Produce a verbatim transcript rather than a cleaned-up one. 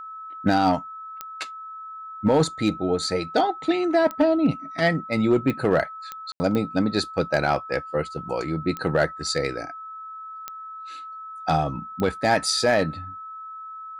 Now, most people will say, don't clean that penny. And and you would be correct. So let me let me just put that out there first of all. You would be correct to say that. Um, with that said,